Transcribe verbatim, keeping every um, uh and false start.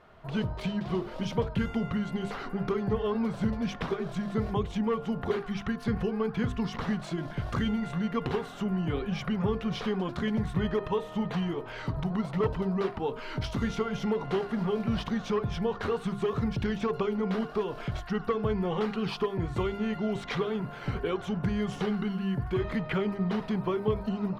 Objektive, ich mach Ghetto-Business und deine Arme sind nicht breit, sie sind maximal so breit wie Spätzchen von mein Testo-Spritzen. Trainingsliga passt zu mir, ich bin Hantelstämmer, Trainingsliga passt zu dir. Du bist Lappenrapper, Stricher, ich mach Waffenhandel, Stricher, ich mach krasse Sachen, Stricher, deine Mutter strippt an meiner Hantelstange, sein Ego ist klein, er zu B ist unbeliebt, der kriegt keine Noten, weil man ihn im